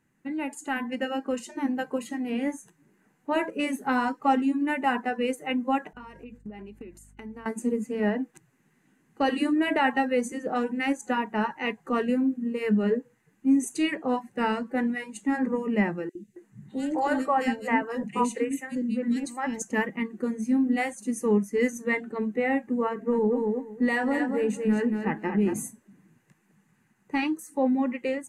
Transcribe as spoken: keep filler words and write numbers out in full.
And let's start with our question, and the question is, what is a columnar database and what are its benefits? And the answer is here. Columnar databases organize data at column level instead of the conventional row level. All column level operations will be much faster and consume less resources when compared to a row level relational database. Thanks. For more details,